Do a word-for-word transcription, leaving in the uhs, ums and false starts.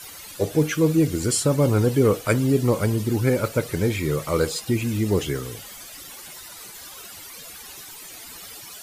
Opočlověk ze savan nebyl ani jedno, ani druhé a tak nežil, ale stěží živořil.